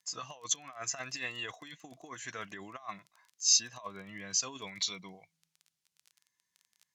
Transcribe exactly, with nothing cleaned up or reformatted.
之后，钟南山建议恢复过去的流浪乞讨人员收容制度。